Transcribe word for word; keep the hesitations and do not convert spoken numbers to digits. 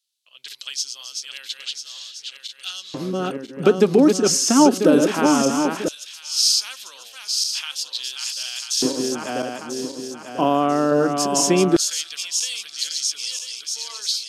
different places on the marriage question. Um, but divorce itself does have several passages that are seem to say different things.